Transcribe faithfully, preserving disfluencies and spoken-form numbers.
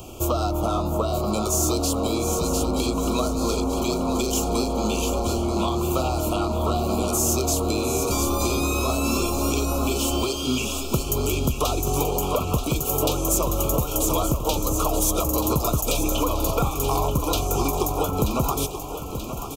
Five pound riding in a six speed, big blunt lit, big bitch with me. Mark five pound riding in a six speed, big blunt lit, big bitch with me. Big body floor, big forty toe, slut over cone stuffer, look like Danny Glover. All black, lethal weapon on my